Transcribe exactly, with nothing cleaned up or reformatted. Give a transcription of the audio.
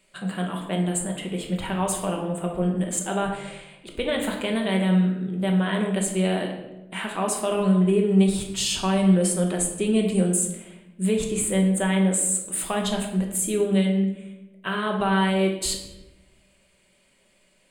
machen kann, auch wenn das natürlich mit Herausforderungen verbunden ist. Aber ich bin einfach generell der, der Meinung, dass wir Herausforderungen im Leben nicht scheuen müssen und dass Dinge, die uns wichtig sind, seien es Freundschaften, Beziehungen, Arbeit,